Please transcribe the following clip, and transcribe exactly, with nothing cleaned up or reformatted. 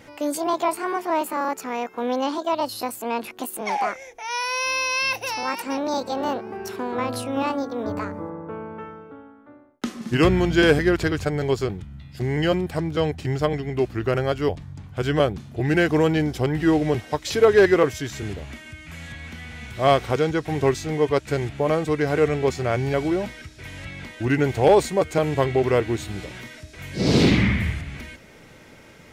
근심해결사무소에서 저의 고민을 해결해 주셨으면 좋겠습니다. 저와 장미에게는 정말 중요한 일입니다. 이런 문제의 해결책을 찾는 것은 중년 탐정 김상중도 불가능하죠. 하지만 고민의 근원인 전기요금은 확실하게 해결할 수 있습니다. 아, 가전제품 덜 쓴 것 같은 뻔한 소리 하려는 것은 아니냐고요? 우리는 더 스마트한 방법을 알고 있습니다.